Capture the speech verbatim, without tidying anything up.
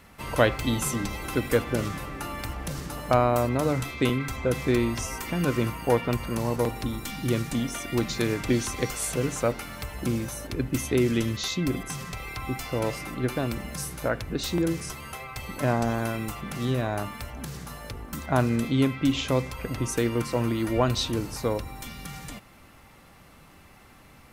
quite easy to get them. Uh, another thing that is kind of important to know about the E M Ps, which uh, this excels at, is disabling shields, because you can stack the shields, and yeah, an E M P shot disables only one shield, so